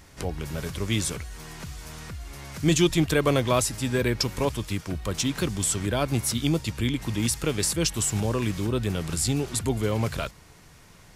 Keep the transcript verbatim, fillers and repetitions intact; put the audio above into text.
pogled na retrovizor. Međutim, treba naglasiti da je reč o prototipu, pa će Ikarbusovi radnici imati priliku da isprave sve što su morali da urade na brzinu zbog veoma kratkog